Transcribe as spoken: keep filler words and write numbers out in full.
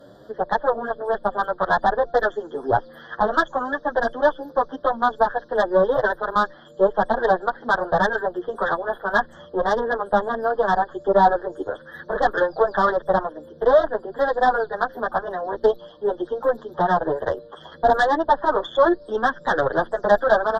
Si acaso algunas nubes pasando por la tarde, pero sin lluvias. Además, con unas temperaturas un poquito más bajas que las de ayer, de forma que esta tarde las máximas rondarán los veinticinco en algunas zonas y en áreas de montaña no llegarán siquiera a los veintidós. Por ejemplo, en Cuenca hoy esperamos veintitrés, veintitrés grados de máxima también en Huete y veinticinco en Quintanar del Rey. Para mañana y pasado, sol y más calor. Las temperaturas van a